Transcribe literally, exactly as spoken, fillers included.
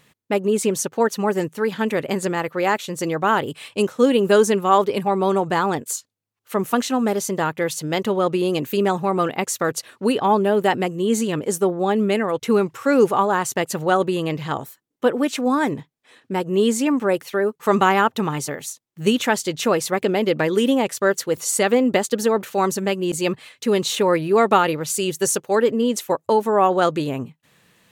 Magnesium supports more than three hundred enzymatic reactions in your body, including those involved in hormonal balance. From functional medicine doctors to mental well-being and female hormone experts, we all know that magnesium is the one mineral to improve all aspects of well-being and health. But which one? Magnesium Breakthrough from Bioptimizers, the trusted choice recommended by leading experts with seven best-absorbed forms of magnesium to ensure your body receives the support it needs for overall well-being.